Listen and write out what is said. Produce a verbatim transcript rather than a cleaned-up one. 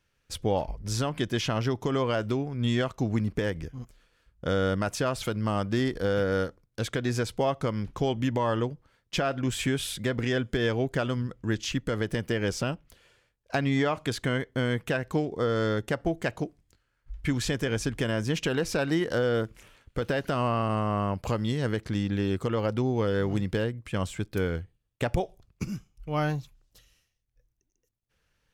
Espoir. Disons qu'il est échangé au Colorado, New York ou Winnipeg. Mm. Euh, Mathias fait demander euh, est-ce que des espoirs comme Colby Barlow, Chad Lucius, Gabriel Perreault, Callum Ritchie peuvent être intéressants? À New York, est-ce qu'un un Caco, euh, Capo Caco peut aussi intéresser le Canadien? Je te laisse aller euh, peut-être en premier avec les, les Colorado, euh, Winnipeg, puis ensuite euh, Capo. Ouais.